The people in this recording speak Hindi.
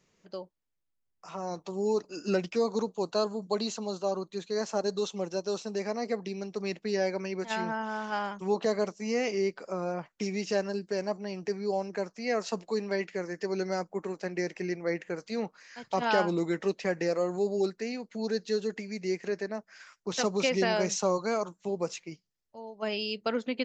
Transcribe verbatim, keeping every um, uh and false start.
तो हाँ, तो वो लड़कियों का ग्रुप होता है और वो बड़ी समझदार होती है। उसके क्या सारे दोस्त मर जाते हैं, उसने देखा ना कि अब डीमन तो मेरे पे ही आएगा, मैं ही बची हाँ हूँ। हाँ हाँ हाँ। तो वो क्या करती है, एक टीवी चैनल पे है ना अपना इंटरव्यू ऑन करती है और सबको इनवाइट कर देती है। बोले मैं आपको ट्रूथ एंड डेयर के लिए इनवाइट करती हूँ, आप अच्छा। क्या बोलोगे, ट्रूथ या डेयर? और वो बोलते ही वो पूरे जो जो टीवी देख रहे थे ना, वो सब उस सबके गेम का सब। हिस्सा हो गए और वो बच गई। ओ भाई, पर उसने